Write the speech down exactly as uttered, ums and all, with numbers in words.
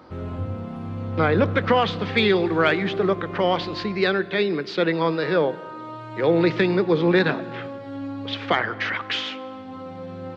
And I looked across the field where I used to look across and see the entertainment sitting on the hill. The only thing that was lit up was fire trucks.